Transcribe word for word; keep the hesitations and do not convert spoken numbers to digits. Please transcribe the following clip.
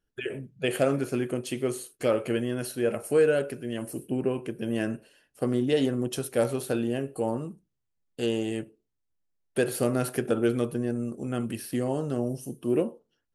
de- dejaron de salir con chicos, claro, que venían a estudiar afuera, que tenían futuro, que tenían familia y en muchos casos salían con eh, personas que tal vez no tenían una ambición o un futuro